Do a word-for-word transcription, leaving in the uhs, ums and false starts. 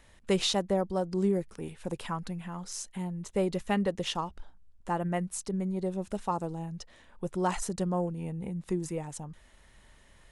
They shed their blood lyrically for the counting-house, and they defended the shop, that immense diminutive of the fatherland, with Lacedaemonian enthusiasm.